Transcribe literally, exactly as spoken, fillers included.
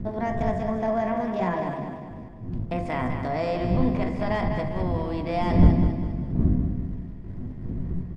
durante la seconda guerra mondiale. Esatto, e il bunker Sorat fu ideato